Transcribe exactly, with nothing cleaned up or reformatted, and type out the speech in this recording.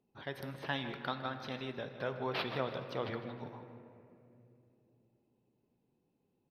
还曾参与刚刚建立的德国学校的教学工作。